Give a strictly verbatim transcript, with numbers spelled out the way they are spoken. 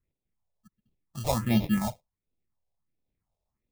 じゃあ失礼します。